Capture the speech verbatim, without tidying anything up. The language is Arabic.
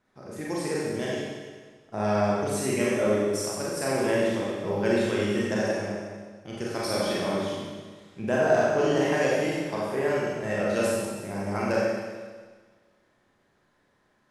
في كرسي كده في دماغي. آه كرسي جامد قوي، بس اعتقد سعره غالي شويه او غالي شويتين ثلاثه كمان. ممكن خمسة وعشرين او عشرين. ده بقى كل حاجه فيه حرفيا ادجستمنت، يعني عندك